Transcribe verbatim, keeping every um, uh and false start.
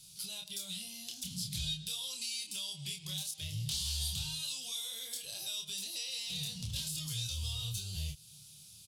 Clap your hands, good, don't need no big brass band. Smile a word, a helping hand. That's the rhythm of the land.